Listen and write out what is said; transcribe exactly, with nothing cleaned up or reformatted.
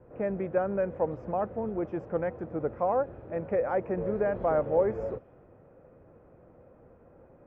Can be done then from a smartphone which is connected to the car, and I can do that via voice.